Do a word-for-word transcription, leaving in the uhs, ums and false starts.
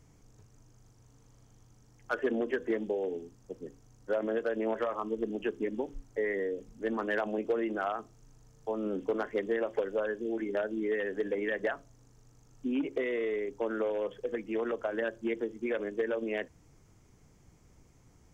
Hace mucho tiempo, porque realmente venimos trabajando hace mucho tiempo, eh, de manera muy coordinada con, con agentes de la Fuerza de Seguridad y de, de ley de allá, y eh, con los efectivos locales aquí, específicamente de la unidad